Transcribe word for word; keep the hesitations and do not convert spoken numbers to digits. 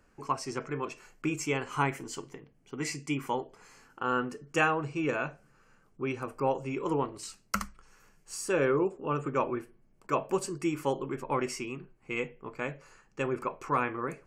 classes are pretty much B T N hyphen something. So this is default, and down here we have got the other ones. So what have we got? We've got button default that we've already seen here, okay. Then we've got primary,